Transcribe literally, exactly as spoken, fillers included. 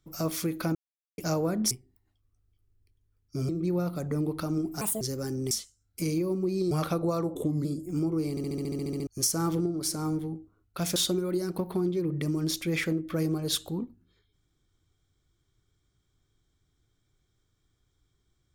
Africa Awards omuyimbi wa kadongo kamu afuze banne ey'omuyimbi mwaka gwa lukumi mu lwenda nsanvu mu musanvu kafe essomero lya Nkokonjeru Demonstration Primary School